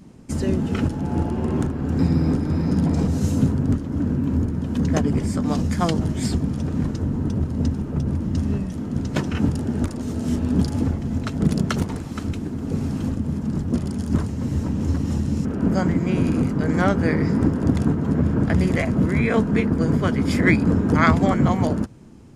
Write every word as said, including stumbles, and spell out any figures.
Surgery. Mm. Gotta get some more toes. I'm gonna need another. I need that real big one for the tree. I don't want no more.